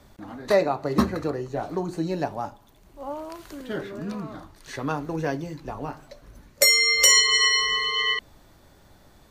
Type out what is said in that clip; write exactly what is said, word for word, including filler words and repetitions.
这个北京市就这一件，录一次音两万。哦，这是什么东西啊？什么录下音两万？